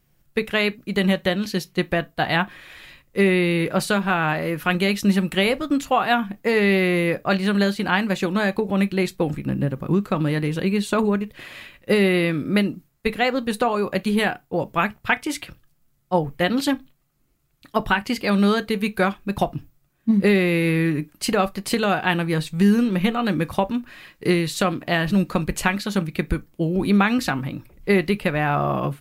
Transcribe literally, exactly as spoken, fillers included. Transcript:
begreb i den her dannelsesdebat, der er. Øh, og så har Frank Eriksen ligesom grebet den, tror jeg, øh, og ligesom lavet sin egen version. Nu har jeg af god grund ikke læst bogen, fordi den netop er udkommet. Jeg læser ikke så hurtigt. Øh, men begrebet består jo af de her ord praktisk og dannelse. Og praktisk er jo noget af det, vi gør med kroppen. Mm. Øh, tit og ofte tilegner vi os viden med hænderne, med kroppen, øh, som er sådan nogle kompetencer, som vi kan bruge i mange sammenhæng. Øh, det kan være at